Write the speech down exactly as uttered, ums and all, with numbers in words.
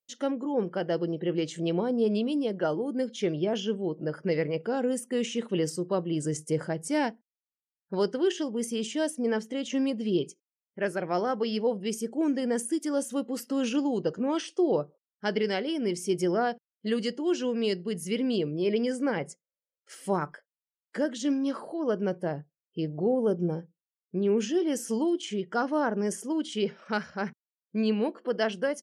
слишком громко, дабы не привлечь внимание не менее голодных, чем я, животных, наверняка рыскающих в лесу поблизости. Хотя, вот вышел бы сейчас мне навстречу медведь, разорвала бы его в две секунды и насытила свой пустой желудок. Ну а что? Адреналин и все дела. Люди тоже умеют быть зверьми, мне ли не знать. Фак, как же мне холодно-то и голодно. Неужели случай, коварный случай, ха-ха, не мог подождать